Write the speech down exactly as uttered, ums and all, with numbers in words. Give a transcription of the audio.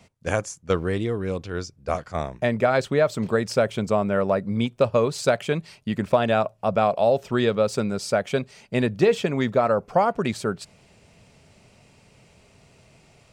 That's the radio realtors dot com. And guys, we have some great sections on there, like Meet the Host section. You can find out about all three of us in this section. In addition, we've got our property search